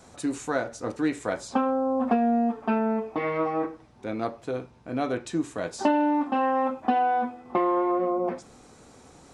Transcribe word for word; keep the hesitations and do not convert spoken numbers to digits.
two frets, or three frets. Then up to another two frets.